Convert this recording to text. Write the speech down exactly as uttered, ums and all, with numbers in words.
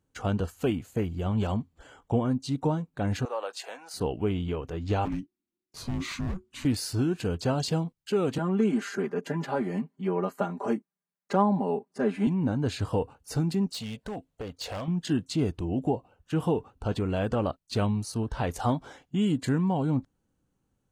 传得沸沸扬扬，公安机关感受到了前所未有的压力。此时去死者家乡浙江丽水的侦查员有了反馈，张某在云南的时候曾经几度被强制戒毒过，之后他就来到了江苏太仓，一直冒用